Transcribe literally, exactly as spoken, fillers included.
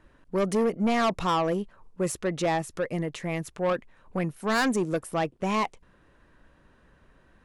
"We'll do it now, Polly," whispered Jasper in a transport. "When Phronsie looks like that."